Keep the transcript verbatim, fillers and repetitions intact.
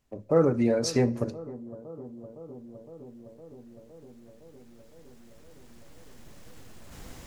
Todos los días, siempre.